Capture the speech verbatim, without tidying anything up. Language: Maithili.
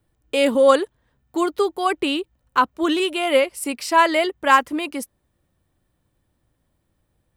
ऐहोल, कुर्तुकोटी आ पुलिगेरे शिक्षा लेल प्राथमिक